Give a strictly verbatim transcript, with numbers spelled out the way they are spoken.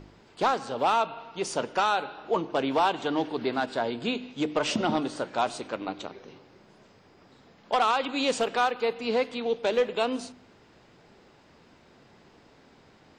क्या जवाब ये सरकार उन परिवारजनों को देना चाहेगी? ये प्रश्न हम इस सरकार से करना चाहते हैं। और आज भी ये सरकार कहती है कि वो पैलेट गन्स